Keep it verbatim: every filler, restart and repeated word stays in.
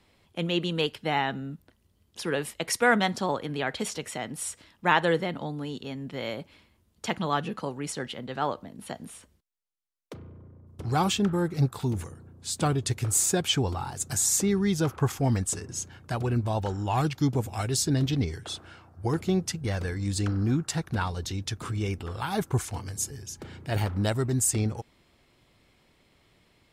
and maybe make them sort of experimental in the artistic sense rather than only in the technological research and development sense. Rauschenberg and Kluver started to conceptualize a series of performances that would involve a large group of artists and engineers working together using new technology to create live performances that had never been seen.